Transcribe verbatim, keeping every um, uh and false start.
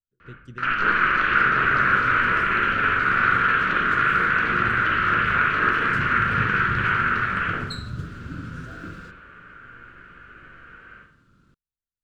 Pek gidelim.